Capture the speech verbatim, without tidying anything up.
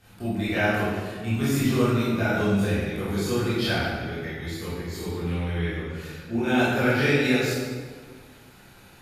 pubblicato in questi giorni da Donzelli, professor Ricciardi, perché questo è il suo cognome vero, una tragedia